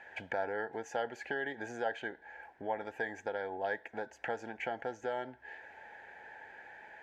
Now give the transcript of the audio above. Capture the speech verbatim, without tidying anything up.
better with cybersecurity. This is actually one of the things that I like that President Trump has done.